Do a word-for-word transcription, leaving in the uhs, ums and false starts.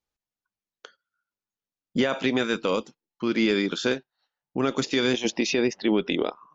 Hi ha, primer de tot, podria dir-se, una qüestió de justícia distributiva.